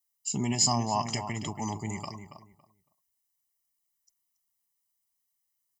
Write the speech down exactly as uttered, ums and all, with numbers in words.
すみれさんは逆にどこの国が